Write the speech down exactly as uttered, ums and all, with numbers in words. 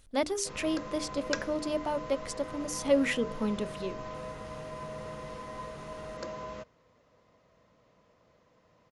Let us treat this difficulty about Dexter from a social point of view.